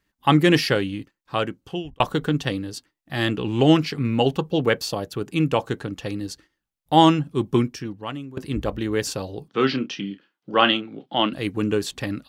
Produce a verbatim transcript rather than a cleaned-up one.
I'm going to show you how to pull Docker containers and launch multiple websites within Docker containers on Ubuntu running within W S L version two running on a Windows ten